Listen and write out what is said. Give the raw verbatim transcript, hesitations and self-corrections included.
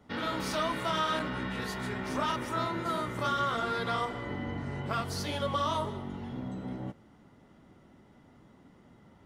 I'm so fine, just a drop from the vine. Oh, I've seen them all.